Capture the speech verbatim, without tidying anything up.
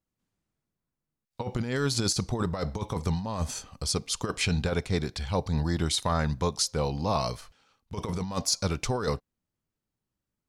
Open Ears is supported by Book of the Month, a subscription dedicated to helping readers find books they'll love. Book of the Month's editorial